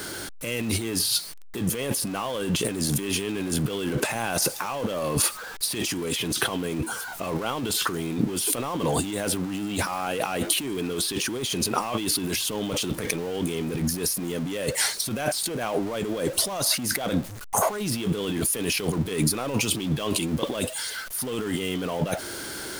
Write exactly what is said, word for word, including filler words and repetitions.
and his advanced knowledge and his vision and his ability to pass out of situations coming around a screen was phenomenal. He has a really high I Q in those situations, and obviously there's so much of the pick and roll game that exists in the N B A, so that stood out right away. Plus, he's got a crazy ability to finish over bigs, and I don't just mean dunking, but like floater game and all that.